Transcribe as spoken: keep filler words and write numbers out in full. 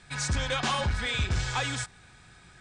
To the O V. I used